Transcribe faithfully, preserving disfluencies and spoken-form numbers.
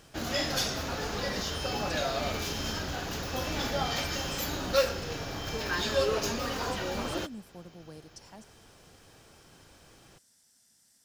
An affordable way to test